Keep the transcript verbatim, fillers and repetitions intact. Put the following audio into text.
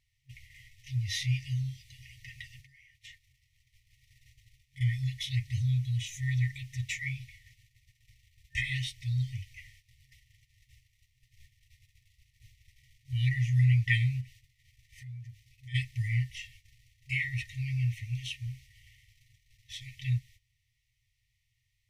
And you see the hole going up into the branch. And it looks like the hole goes further up the tree past the light. Water's running down from that branch. Air is coming in from this one. Something